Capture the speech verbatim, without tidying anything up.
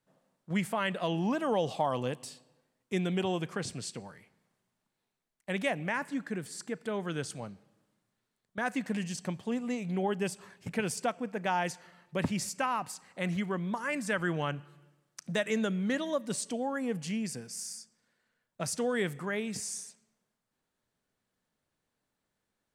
we find a literal harlot in the middle of the Christmas story. And again, Matthew could have skipped over this one. Matthew could have just completely ignored this. He could have stuck with the guys, but he stops and he reminds everyone that in the middle of the story of Jesus, a story of grace,